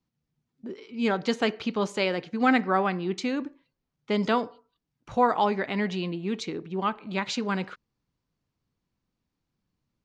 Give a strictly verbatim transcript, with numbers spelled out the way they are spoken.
you know, just like people say, like, if you want to grow on YouTube, then don't pour all your energy into YouTube. You want, you actually want to